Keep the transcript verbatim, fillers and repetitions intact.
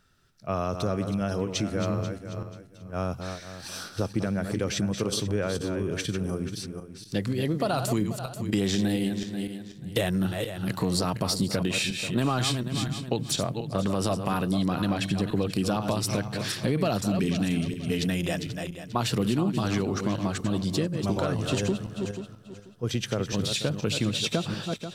A to já vidím na jeho očích a já zapídám nějaký další motor v sobě a jedu ještě do něho víc. Jak, jak vypadá tvůj běžný den jako zápasníka, když nemáš třeba za dva, za pár dní, nemáš mít jako velký zápas, tak jak vypadá tvůj běžný, běžný den? Máš rodinu? Máš, jo, už má, máš malé dítě? Mám holčičku? Holčička, roční holčička.